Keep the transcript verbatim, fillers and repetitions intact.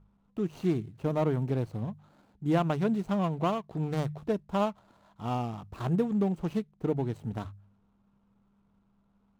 뚜시 전화로 연결해서 미얀마 현지 상황과 국내 쿠데타 아, 반대운동 소식 들어보겠습니다.